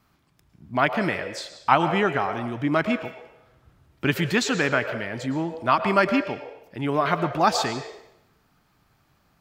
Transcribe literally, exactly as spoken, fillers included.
my commands, I will be your God and you will be my people. But if you disobey my commands, you will not be my people, and you will not have the blessing